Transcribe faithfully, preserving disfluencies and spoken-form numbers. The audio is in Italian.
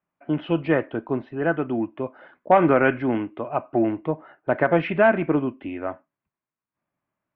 Un soggetto è considerato adulto quando ha raggiunto, appunto, la capacità riproduttiva.